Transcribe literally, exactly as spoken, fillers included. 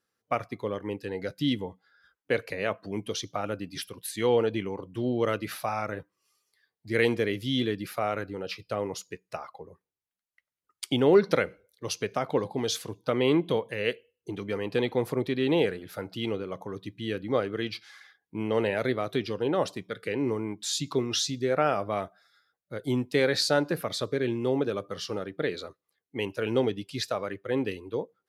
particolarmente negativo, perché appunto si parla di distruzione, di lordura, di fare, di rendere vile, di fare di una città uno spettacolo. Inoltre, lo spettacolo come sfruttamento è indubbiamente nei confronti dei neri. Il fantino della colotipia di Muybridge non è arrivato ai giorni nostri, perché non si considerava eh, interessante far sapere il nome della persona ripresa, mentre il nome di chi stava riprendendo